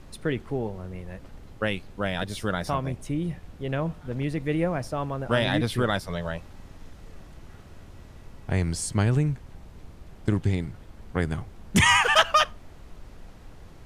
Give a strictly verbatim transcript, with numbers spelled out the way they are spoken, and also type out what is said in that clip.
It's pretty cool. I mean, it, Ray, Ray, I just realized Tommy something. Tommy T, you know, the music video. I saw him on the. Ray, on the I just realized something, Ray. I am smiling through pain right now.